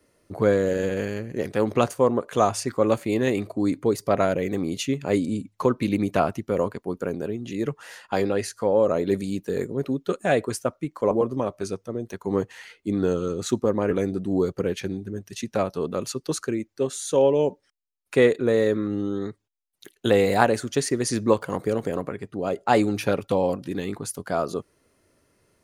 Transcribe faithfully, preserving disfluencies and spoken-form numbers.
Comunque, niente, è un platform classico alla fine in cui puoi sparare ai nemici, hai i colpi limitati però che puoi prendere in giro, hai un high score, hai le vite, come tutto, e hai questa piccola world map esattamente come in uh, Super Mario Land due precedentemente citato dal sottoscritto, solo che le... Mh, le aree successive si sbloccano piano piano perché tu hai, hai un certo ordine in questo caso.